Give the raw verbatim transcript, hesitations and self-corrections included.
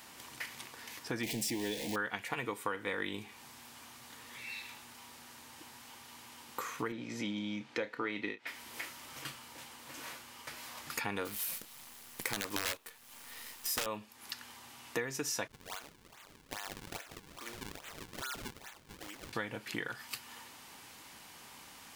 So as you can see, we're, we're I'm trying to go for a very crazy decorated kind of kind of look. So there's a second one right up here.